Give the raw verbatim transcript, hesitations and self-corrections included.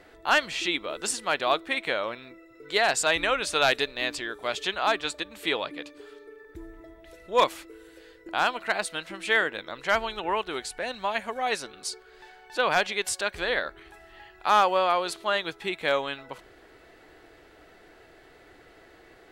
I'm Sheba. This is my dog Pico, and yes, I noticed that I didn't answer your question. I just didn't feel like it. Woof. I'm a craftsman from Sheridan. I'm traveling the world to expand my horizons. So, how'd you get stuck there? Ah, well, I was playing with Pico and...